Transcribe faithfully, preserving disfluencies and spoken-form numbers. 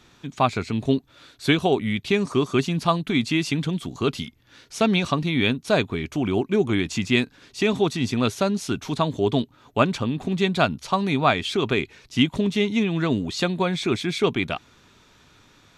发射升空，随后与天河核心舱对接形成组合体。三名航天员在轨驻留六个月期间，先后进行了三次出舱活动，完成空间站舱内外设备及空间应用任务相关设施设备的